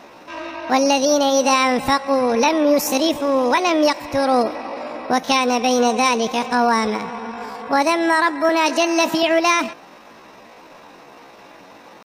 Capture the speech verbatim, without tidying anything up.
والذين إذا أنفقوا لم يسرفوا ولم يقتروا وكان بين ذلك قواما. وذم ربنا جل في علاه